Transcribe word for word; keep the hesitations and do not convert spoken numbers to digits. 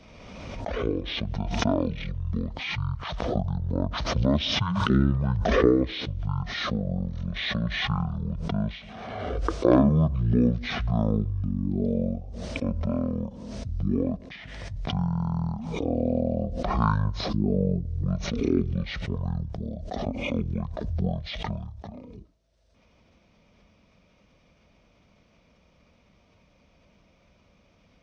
cost of a thousand bucks each pretty much, but that's the only cost of the sort of associated with this. I would love to know more about what they are paying for with all this money, like where's it gonna go?